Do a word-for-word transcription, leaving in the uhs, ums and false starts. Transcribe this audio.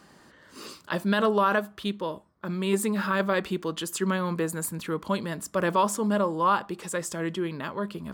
I've met a lot of people, amazing high vibe people just through my own business and through appointments, but I've also met a lot because I started doing networking